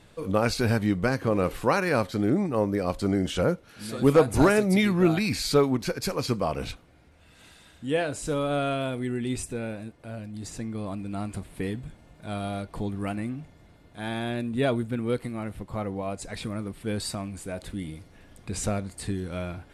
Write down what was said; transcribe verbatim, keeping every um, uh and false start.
Nice to have you back on a Friday afternoon on the afternoon show so with a brand new release. So t- tell us about it. Yeah, so uh, we released a, a new single on the ninth of February uh, called Running. And yeah, we've been working on it for quite a while. It's actually one of the first songs that we decided to uh,